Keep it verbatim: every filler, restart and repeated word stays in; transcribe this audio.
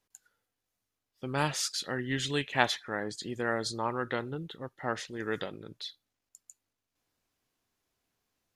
The masks are usually categorized either as non-redundant or partially redundant.